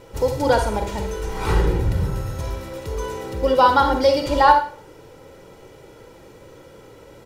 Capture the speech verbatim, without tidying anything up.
को पूरा समर्थन। पुलवामा हमले के खिलाफ